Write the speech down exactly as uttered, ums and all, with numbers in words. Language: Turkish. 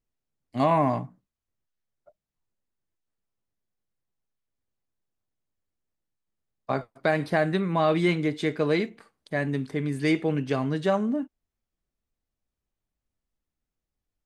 Aa. Bak ben kendim mavi yengeç yakalayıp kendim temizleyip onu canlı canlı